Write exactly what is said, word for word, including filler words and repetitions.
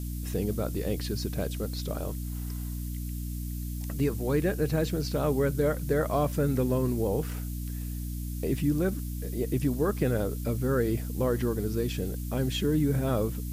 thing about the anxious attachment style. The avoidant attachment style, where they're they're often the lone wolf. If you live, if you work in a, a very large organization, I'm sure you have